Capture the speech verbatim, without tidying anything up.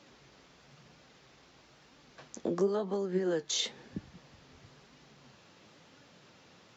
Global Village.